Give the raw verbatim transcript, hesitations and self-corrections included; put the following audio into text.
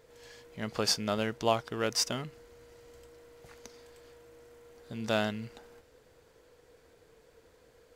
You're going to place another block of redstone. And then